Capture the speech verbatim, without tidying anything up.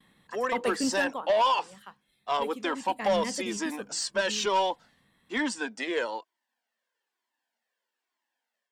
forty percent off uh, with their football season special. Here's the deal.